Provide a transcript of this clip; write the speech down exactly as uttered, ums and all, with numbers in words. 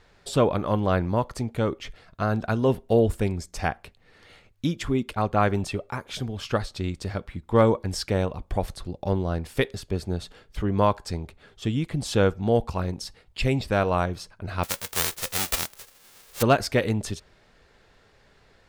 also an online marketing coach, and I love all things tech. Each week, I'll dive into actionable strategy to help you grow and scale a profitable online fitness business through marketing so you can serve more clients, change their lives, and have a greater impact. So let's get into